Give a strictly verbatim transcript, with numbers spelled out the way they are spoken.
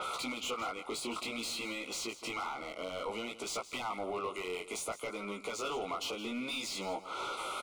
ultimi giornate, in queste ultimissime settimane. Eh, ovviamente sappiamo quello che, che sta accadendo in casa Roma, c'è l'ennesimo